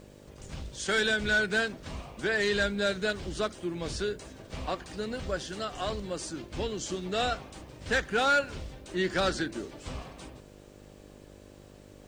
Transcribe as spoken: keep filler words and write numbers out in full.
Söylemlerden ve eylemlerden uzak durması, aklını başına alması konusunda tekrar ikaz ediyoruz.